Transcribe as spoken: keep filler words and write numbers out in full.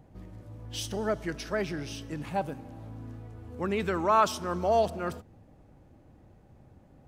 Store up your treasures in heaven, where neither rust nor moth nor